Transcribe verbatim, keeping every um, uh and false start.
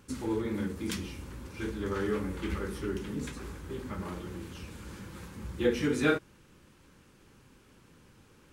з половиною тисяч жителів району, які працюють в місті, їх набагато більше. Якщо взяти